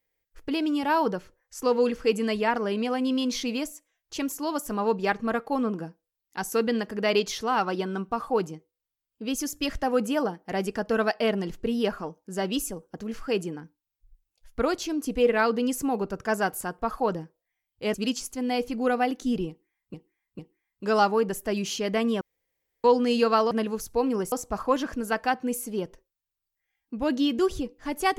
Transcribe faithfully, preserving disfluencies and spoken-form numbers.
В племени Раудов слово Ульфхедина Ярла имело не меньший вес, чем слово самого Бьяртмара Конунга, особенно когда речь шла о военном походе. Весь успех того дела, ради которого Эрнольф приехал, зависел от Ульфхедина. Впрочем, теперь рауды не смогут отказаться от похода. Это величественная фигура Валькирии, головой достающая до неба. Полный ее волос Эрнольфу вспомнилось с похожих на закатный свет. «Боги и духи хотят